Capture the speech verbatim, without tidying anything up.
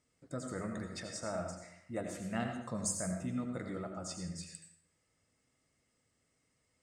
Estas fueron rechazadas y al final Constantino perdió la paciencia.